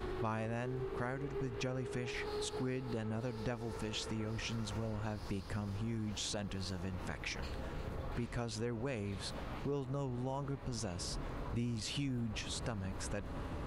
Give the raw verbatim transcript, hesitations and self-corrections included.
By then, crowded with jellyfish, squid, and other devilfish, the oceans will have become huge centers of infection, because their waves will no longer possess these huge stomachs that